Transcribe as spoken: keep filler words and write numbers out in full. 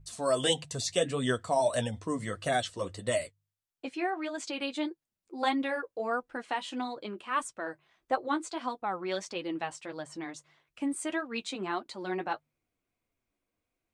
for a link to schedule your call and improve your cash flow today. If you're a real estate agent, lender, or professional in Casper that wants to help our real estate investor listeners, consider reaching out to learn about